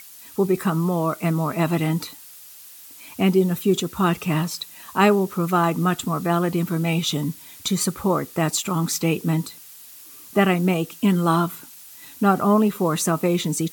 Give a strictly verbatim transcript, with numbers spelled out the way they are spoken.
will become more and more evident. And in a future podcast, I will provide much more valid information to support that strong statement that I make in love, not only for salvation's